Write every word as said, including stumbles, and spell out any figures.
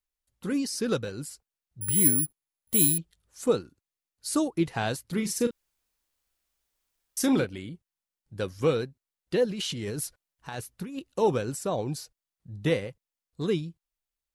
Three syllables, beautiful. So it has three syllables. Similarly, the word delicious has three vowel sounds, de, li,